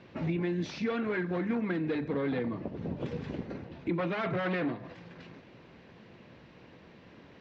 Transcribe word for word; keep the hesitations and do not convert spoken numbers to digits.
dimensiono el volumen del problema. Importaba el problema.